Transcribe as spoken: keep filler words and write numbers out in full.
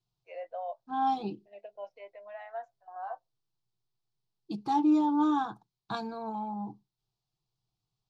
けれど、はい。何とか教えてもらえますか？イタリアは、あの、